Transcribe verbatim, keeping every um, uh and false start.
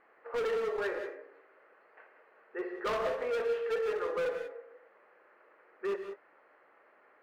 pulling away. There's got to be a stripping away. There's